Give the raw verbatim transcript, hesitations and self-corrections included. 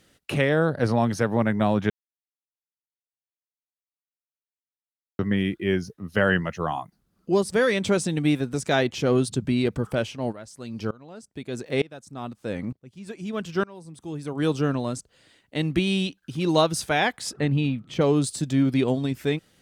care as long as everyone acknowledges me is very much wrong. Well, it's very interesting to me that this guy chose to be a professional wrestling journalist because A, that's not a thing. Like he's a, he went to journalism school. He's a real journalist. And B, he loves facts and he chose to do the only thing